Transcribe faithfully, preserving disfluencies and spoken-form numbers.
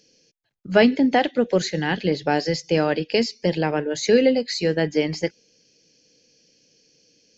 Va intentar proporcionar les bases teòriques per l'avaluació i l'elecció d'agents de control.